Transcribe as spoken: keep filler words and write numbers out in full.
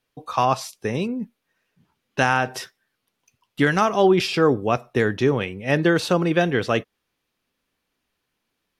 cost thing that you're not always sure what they're doing. And there's so many vendors like